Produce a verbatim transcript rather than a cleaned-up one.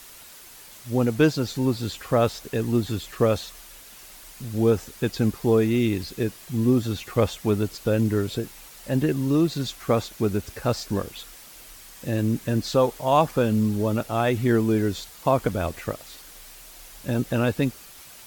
when a business loses trust, it loses trust with its employees, it loses trust with its vendors, it, and it loses trust with its customers. And and so often when I hear leaders talk about trust, and, and I think